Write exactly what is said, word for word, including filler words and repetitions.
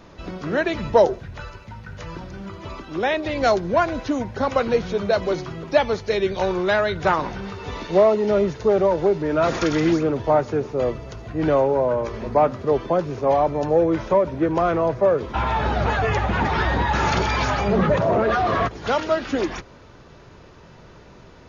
Riddick Bowe, landing a one two combination that was devastating on Larry Donald. Well, you know, he squared off with me, and I figured he was in the process of, you know, uh, about to throw punches, so I'm, I'm always taught to get mine on first. Number two.